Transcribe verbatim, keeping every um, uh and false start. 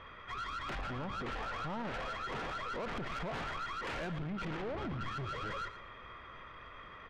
What the fuck? What the fuck? Er bringt ihn um!